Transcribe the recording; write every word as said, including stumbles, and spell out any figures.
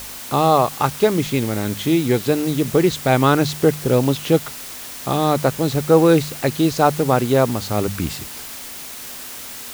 آ اتھ کیٛاہ مِشیٖن وَنان چھِ یۄس زَن یہِ بٔڑِس پیمانَس پٮ۪ٹھ ترٲومٕژ چھکھ آ تَتھ منٛز ہٮ۪کو أسۍ اَکی ساتہٕ واریاہ مَسالہٕ پیٖسِتھ